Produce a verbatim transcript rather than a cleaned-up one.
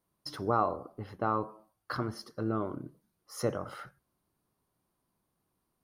well if thou comest alone, said off.